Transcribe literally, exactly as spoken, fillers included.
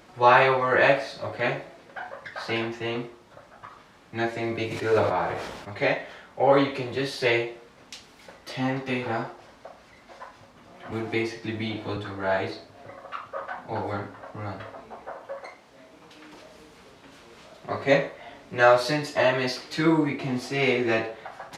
Y over X, okay? Same thing. Nothing big deal about it, okay? Or you can just say tan theta would basically be equal to rise over run. Okay? Now since m is two, we can say that